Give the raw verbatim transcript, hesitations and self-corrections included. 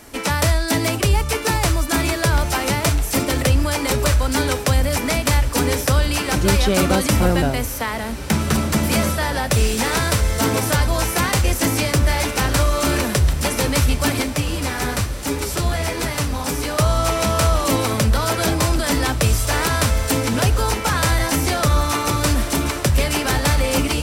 D J Buzz Promo. Fiesta latina, vamos a gozar que se sienta el calor. Desde México a Argentina, sube la emoción. Todo el mundo en la pista, no hay comparación. Que viva la alegría.